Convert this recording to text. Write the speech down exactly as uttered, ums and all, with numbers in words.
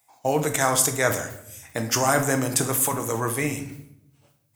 Hold the cows together and drive them into the foot of the ravine.